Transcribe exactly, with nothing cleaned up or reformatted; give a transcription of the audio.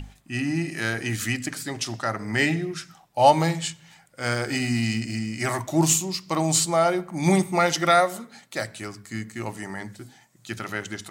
e uh, evita que se tenham que deslocar meios, homens uh, e, e, e recursos para um cenário muito mais grave, que é aquele que, que obviamente, que através deste